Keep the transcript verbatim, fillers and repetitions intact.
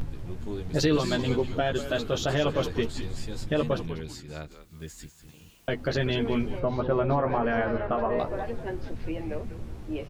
Ja silloin me niin kuin päädyttäisiin tuossa helposti, helposti vaikka se niin kuin tuommoisella normaaliajatustavalla.